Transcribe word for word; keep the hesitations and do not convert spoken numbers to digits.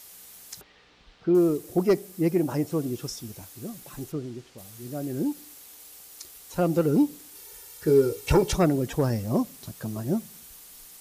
그 고객 얘기를 많이 들어주는 게 좋습니다. 그죠? 많이 들어주는 게 좋아요. 왜냐하면은 사람들은 그 경청하는 걸 좋아해요. 잠깐만요.